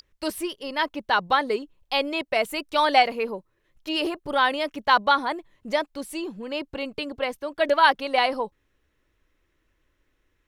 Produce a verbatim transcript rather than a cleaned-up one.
ਤੁਸੀਂ ਇਨ੍ਹਾਂ ਕਿਤਾਬਾਂ ਲਈ ਇੰਨੇ ਪੈਸੇ ਕਿਉਂ ਲੈ ਰਹੇ ਹੋ? ਕੀ ਇਹ ਪੁਰਾਣੀਆਂ ਕਿਤਾਬਾਂ ਹਨ ਜਾਂ ਤੁਸੀਂ ਹੁਣੇ ਪ੍ਰਿੰਟਿੰਗ ਪ੍ਰੈਸ ਤੋਂ ਕਢਵਾ ਕੇ ਲਿਆਏ ਹੋ?